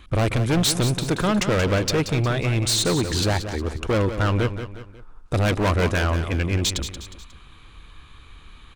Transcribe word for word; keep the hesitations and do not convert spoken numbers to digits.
But I convinced them to the contrary by taking my aim so exactly with a twelve-pounder that I brought her down in an instant.